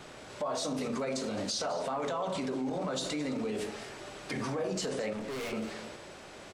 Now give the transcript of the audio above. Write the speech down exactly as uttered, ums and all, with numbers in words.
by something greater than itself. I would argue that we're almost dealing with the greater thing being